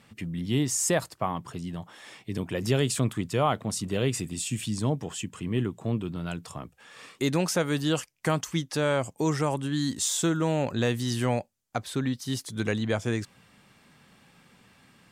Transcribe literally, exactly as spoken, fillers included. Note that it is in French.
publié, certes par un président. Et donc, la direction de Twitter a considéré que c'était suffisant pour supprimer le compte de Donald Trump. Et donc, ça veut dire qu'un Twitter, aujourd'hui, selon la vision absolutiste de la liberté d'expression,